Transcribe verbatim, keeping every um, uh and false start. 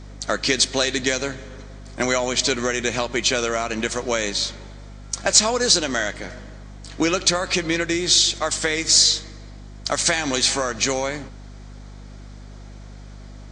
Our kids played together, and we always stood ready to help each other out in different ways. That's how it is in America. We look to our communities, our faiths, our families for our joy.